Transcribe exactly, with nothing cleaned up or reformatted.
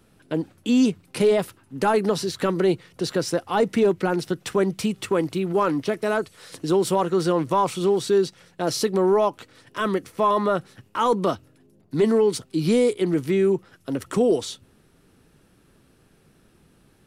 and E K F Diagnostics Company discuss their I P O plans for twenty twenty-one. Check that out. There's also articles on Vast Resources, uh, Sigma Rock, Amrit Pharma, Alba Minerals, Year in Review, and of course,